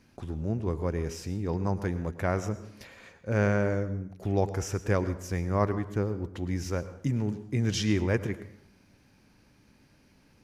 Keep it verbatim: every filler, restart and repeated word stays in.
do mundo, agora é assim, ele não tem uma casa, uh, coloca satélites em órbita, utiliza energia elétrica.